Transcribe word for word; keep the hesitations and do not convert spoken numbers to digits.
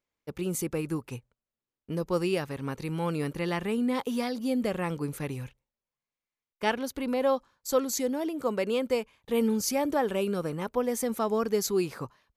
de príncipe y duque. No podía haber matrimonio entre la reina y alguien de rango inferior. Carlos primero solucionó el inconveniente renunciando al reino de Nápoles en favor de su hijo,